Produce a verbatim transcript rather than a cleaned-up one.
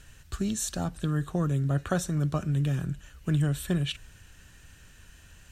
Please stop the recording by pressing the button again when you have finished.